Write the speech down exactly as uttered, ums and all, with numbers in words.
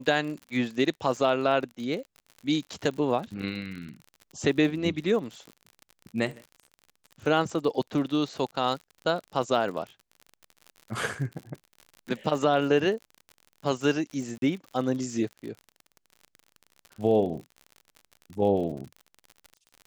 Modern Yüzleri Pazarlar diye bir kitabı var. Hmm. Sebebi ne biliyor musun? Ne? Fransa'da oturduğu sokakta pazar var. Ve pazarları, pazarı izleyip analiz yapıyor. Wow. Wow.